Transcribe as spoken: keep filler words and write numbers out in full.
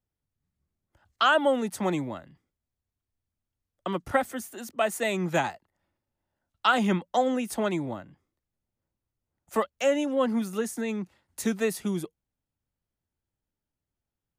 I'm only twenty-one. I'm going to preface this by saying that I am only twenty-one. For anyone who's listening to this who's